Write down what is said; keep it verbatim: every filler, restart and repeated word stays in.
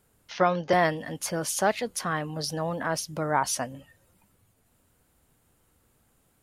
from then until such a time was known as Barasan.